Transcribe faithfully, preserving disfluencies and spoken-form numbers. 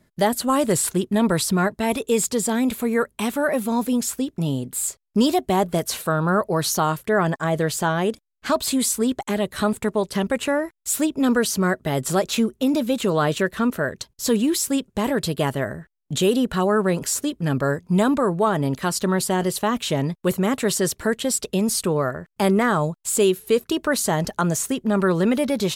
That's why the Sleep Number Smart Bed is designed for your ever-evolving sleep needs. Need a bed that's firmer or softer on either side? Helps you sleep at a comfortable temperature? Sleep Number Smart Beds let you individualize your comfort, so you sleep better together. J D Power ranks Sleep Number number one in customer satisfaction with mattresses purchased in-store. And now, save fifty percent on the Sleep Number Limited Edition